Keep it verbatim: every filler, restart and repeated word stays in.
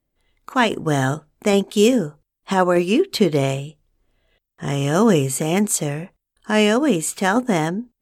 "Quite well, thank you. How are you today?" I always answer. I always tell them,